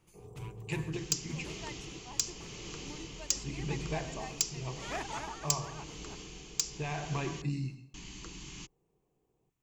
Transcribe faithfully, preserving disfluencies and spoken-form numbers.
can predict the future. So you can make bets on it, you know? Uh, that might be